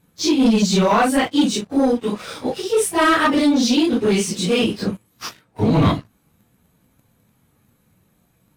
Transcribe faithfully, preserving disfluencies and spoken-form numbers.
de religiosa e de culto, o que está abrangido por esse direito? Como não?